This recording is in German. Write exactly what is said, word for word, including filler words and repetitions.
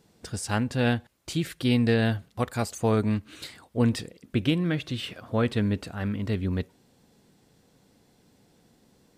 interessante, tiefgehende Podcast-Folgen. Und beginnen möchte ich heute mit einem Interview mit